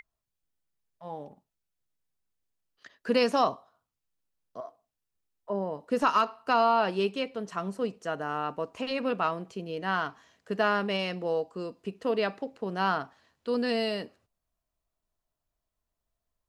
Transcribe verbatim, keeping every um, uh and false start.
어. 그래서 어 어 그래서 아까 얘기했던 장소 있잖아. 뭐 테이블 마운틴이나 그다음에 뭐 그 빅토리아 폭포나 또는